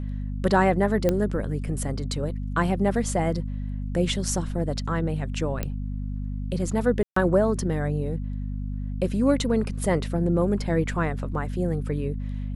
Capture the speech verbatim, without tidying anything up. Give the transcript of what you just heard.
but I have never deliberately consented to it. I have never said, "They shall suffer that I may have joy." It has never been my will to marry you. If you were to win consent from the momentary triumph of my feeling for you,